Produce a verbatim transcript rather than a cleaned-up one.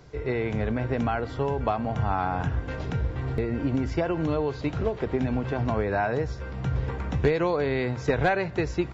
En el mes de marzo vamos a iniciar un nuevo ciclo que tiene muchas novedades, pero eh, cerrar este ciclo